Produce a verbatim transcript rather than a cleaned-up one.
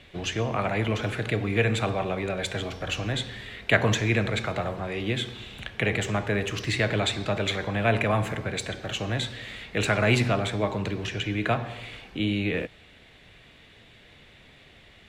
Agrair-los el fet que vulgueren salvar la vida d'aquestes dues persones, que aconseguiren rescatar a una d'elles. Crec que és un acte de justícia que la ciutat els reconega el que van fer per aquestes persones, els agraïsca la seva contribució cívica i